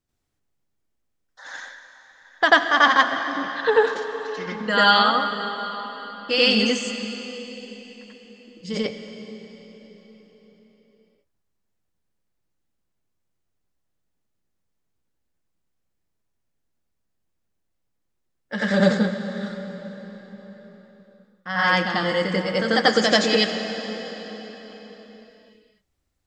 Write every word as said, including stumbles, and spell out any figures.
Não, que isso? Ge- Ai, cara, é, é tanta coisa que eu acho que eu ia.